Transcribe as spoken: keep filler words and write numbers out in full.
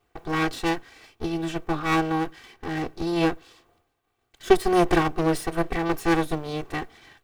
плаче, їй дуже погано, і щось у неї трапилося, ви прямо це розумієте.